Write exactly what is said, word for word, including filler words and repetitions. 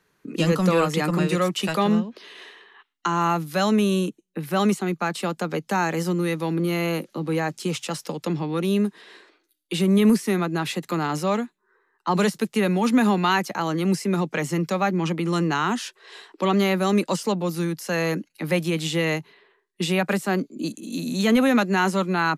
Jankom Ďurovčíkom. A veľmi, veľmi sa mi páčila tá veta a rezonuje vo mne, lebo ja tiež často o tom hovorím, že nemusíme mať na všetko názor, alebo respektíve môžeme ho mať, ale nemusíme ho prezentovať, môže byť len náš. Podľa mňa je veľmi oslobodzujúce vedieť, že, že ja predsa, ja nebudem mať názor na